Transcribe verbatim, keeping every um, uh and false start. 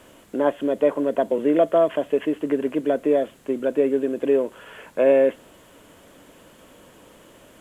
να συμμετέχουν με τα ποδήλατα. Θα στεθεί στην κεντρική πλατεία, στην πλατεία Αγίου Δημητρίου, ε,